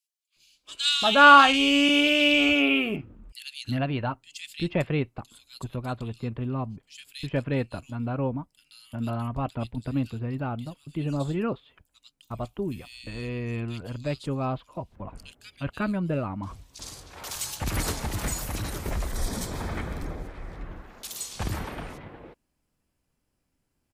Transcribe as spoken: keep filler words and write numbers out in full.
Ma dai! Nella vita più c'hai fretta, in questo caso che ti entri in lobby, più c'hai fretta di andare a Roma, di andare da una parte all'appuntamento, sei in ritardo, tutti i semafori rossi, la pattuglia, e il vecchio che scoppola, il camion dell'ama.